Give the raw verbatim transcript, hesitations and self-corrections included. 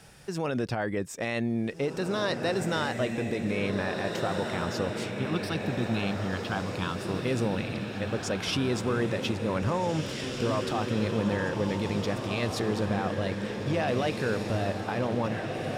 is one of the targets, and it does not, that is not like the big name at, at Tribal Council. It looks like the big name here at Tribal Council is Elaine. It looks like she is worried that she's going home. They're all talking it when they're when they're giving Jeff the answers about like, yeah, I like her, but I don't want